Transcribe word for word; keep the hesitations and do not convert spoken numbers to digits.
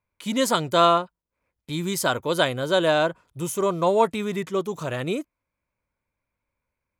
कितें सांगता? टीव्ही सारको जायना जाल्यार दुसरो नवो टीव्ही दितलो तूं खऱ्यांनीच?